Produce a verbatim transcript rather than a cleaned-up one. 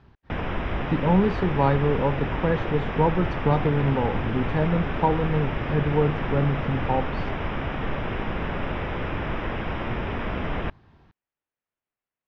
The only survivor of the crash was Robert's brother-in-law, Lieutenant Colonel Edward Remington Hobbs.